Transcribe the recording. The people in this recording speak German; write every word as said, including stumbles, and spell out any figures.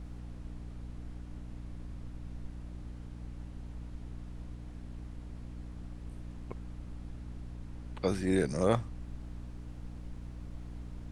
Brasilien, oder?